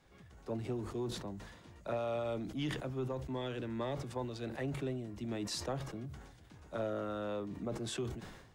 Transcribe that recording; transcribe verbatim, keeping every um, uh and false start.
dan heel groot staan. Uh, hier hebben we dat maar in de mate van, er zijn enkelingen die met iets starten. Uh, met een soort